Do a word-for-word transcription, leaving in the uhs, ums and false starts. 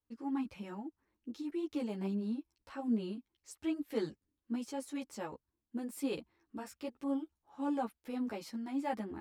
जिगु मायथाइयाव गिबि गेलेनायनि थावनि स्प्रिंफील्ड, मैसाचुसेट्सआव मोनसे बास्केटबल हल अफ फेम गायसननाय जादोंमोन।